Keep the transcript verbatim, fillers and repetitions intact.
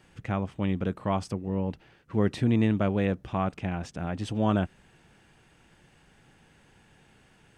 California, but across the world, who are tuning in by way of podcast. Uh, I just want to